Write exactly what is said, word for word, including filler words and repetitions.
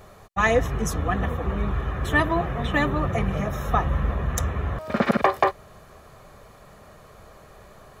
Life is wonderful. Travel, travel, and have fun.